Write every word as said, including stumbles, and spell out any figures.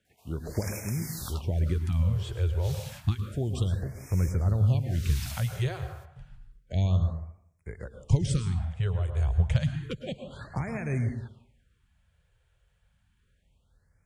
your questions. We'll try to get those as well. Like, for example, somebody said, I don't have weekends. I, yeah. Um, co-sign here right now, okay? I had a